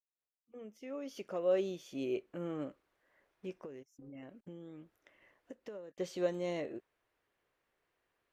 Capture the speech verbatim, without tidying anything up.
うん、強いし、可愛いし、うん、いい子ですね。うん。あとは私はね、